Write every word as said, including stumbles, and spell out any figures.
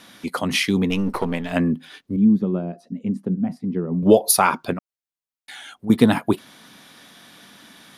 you're consuming incoming and news alerts and instant messenger and WhatsApp, and we can we